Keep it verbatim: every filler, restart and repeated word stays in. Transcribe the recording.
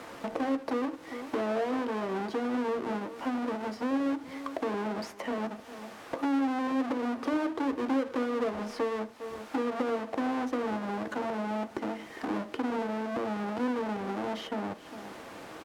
Mapato ya rangi ya njano imepangwa vizuri kwenye mstari. Kuna miaba mitatu iliyopangwa vizuri. Miaba ya kwanza inaonekana yote, lakini miaba mingine inaonyesha